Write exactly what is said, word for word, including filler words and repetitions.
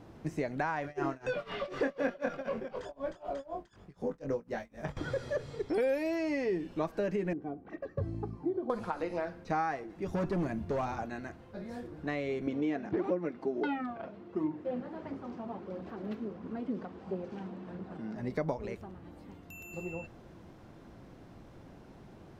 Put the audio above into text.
เสียงได้ไม่เอานะโคตรกระโดดใหญ่นะเฮ้ยล็อบสเตอร์ที่หนึ่งครับพี่เป็นคนขาเล็กนะใช่พี่โคตรจะเหมือนตัวนั้นอะในมินเนี่ยนอะพี่โคตรเหมือนกูกูเดนก็จะเป็นทรงกระบอกเล็กค่ะไม่ถึงไม่ถึงกับเดฟนะอันนี้กระบอกเล็กแล้วมีโน้